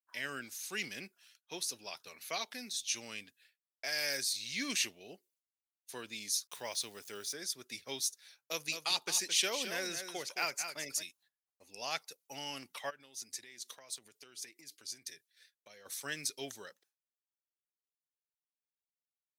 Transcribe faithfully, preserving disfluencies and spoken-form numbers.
Aaron Freeman, host of Locked On Falcons, joined as usual for these crossover Thursdays with the host of the, of the opposite, opposite show, show, and that is, of course, of course Alex, Alex Clancy of Locked On Cardinals. And today's crossover Thursday is presented by our friends over at